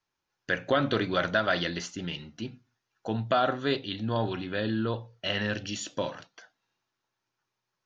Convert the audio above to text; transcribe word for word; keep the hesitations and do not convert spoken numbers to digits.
Per quanto riguardava gli allestimenti, comparve il nuovo livello Energy Sport.